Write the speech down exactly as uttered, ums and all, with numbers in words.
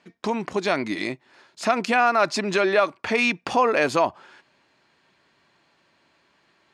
식품 포장기, 상쾌한 아침 전략 페이펄에서